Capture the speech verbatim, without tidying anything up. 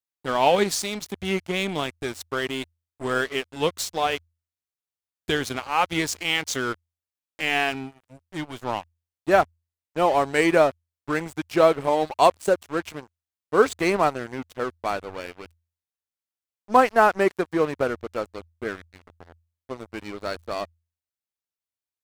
There always seems to be a game like this, Brady, where it looks like there's an obvious answer, and it was wrong. Yeah. No, Armada brings the jug home, upsets Richmond. First game on their new turf, by the way, which might not make them feel any better, but does look very beautiful from the videos I saw.